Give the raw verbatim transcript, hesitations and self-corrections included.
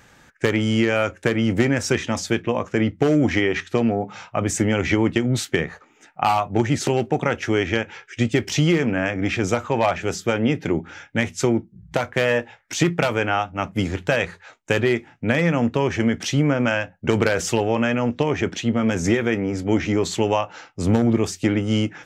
který, který vyneseš na světlo a který použiješ k tomu, aby si měl v životě úspěch. A Boží slovo pokračuje, že vždyť je příjemné, když je zachováš ve svém nitru, nechť jsou také připravena na tvých rtech. Tedy nejenom to, že my přijmeme dobré slovo, nejenom to, že přijmeme zjevení z Božího slova, z moudrosti lidí,